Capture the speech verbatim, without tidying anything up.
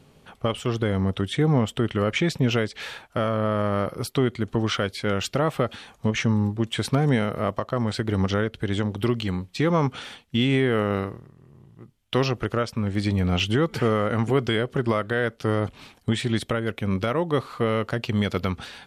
Пообсуждаем эту тему, стоит ли вообще снижать, стоит ли повышать штрафы. В общем, будьте с нами, а пока мы с Игорем Маржаретто перейдем к другим темам. И тоже прекрасное нововведение нас ждет. эм вэ дэ предлагает усилить проверки на дорогах. Каким методом?